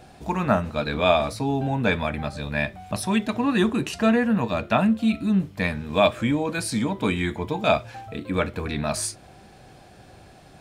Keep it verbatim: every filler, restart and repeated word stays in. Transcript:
ところなんかでは騒音問題もありますよね。まあ、そういったことでよく聞かれるのが暖気運転は不要ですよということが言われております。